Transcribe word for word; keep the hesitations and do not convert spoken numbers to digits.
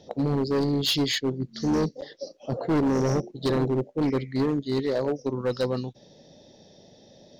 kumuhozaho ijisho bitume akwinura aho kugira ngo urukundo rwiyongere ahubwo ruragabanuka